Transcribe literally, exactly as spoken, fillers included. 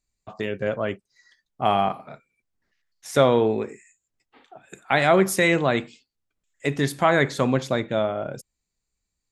there that like, uh, so I I would say like it, there's probably like so much like uh